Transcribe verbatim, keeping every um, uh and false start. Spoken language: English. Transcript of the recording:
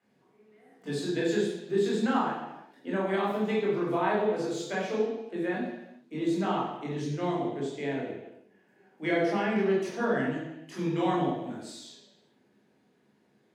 This is, this is, this is not. You know, we often think of revival as a special event. It is not. It is normal Christianity. We are trying to return to normalness.